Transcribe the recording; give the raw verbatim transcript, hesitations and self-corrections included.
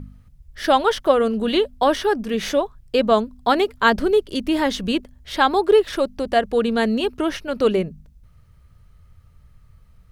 সংস্করণগুলি অসদৃশ এবং অনেক আধুনিক ইতিহাসবিদ সামগ্রিক সত্যতার পরিমাণ নিয়ে প্রশ্ন তোলেন।